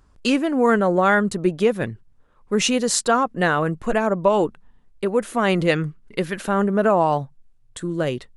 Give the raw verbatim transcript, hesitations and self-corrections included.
Even were an alarm to be given, were she to stop now and put out a boat, it would find him, if it found him at all, too late.